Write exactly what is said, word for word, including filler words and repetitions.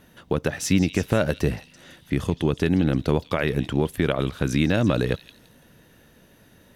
وتحسين كفاءته في خطوة من المتوقع أن توفر على الخزينة ما لا